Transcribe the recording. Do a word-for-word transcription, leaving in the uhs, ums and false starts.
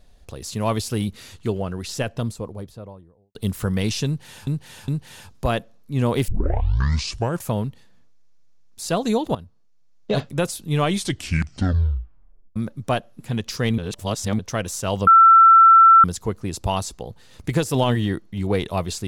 place. You know, obviously you'll want to reset them so it wipes out all your old information. But, you know, if you're a smartphone, sell the old one. Yeah. Like that's, you know, I used to keep them, but kind of train this plus I'm going to try to sell them as quickly as possible, because the longer you, you wait, obviously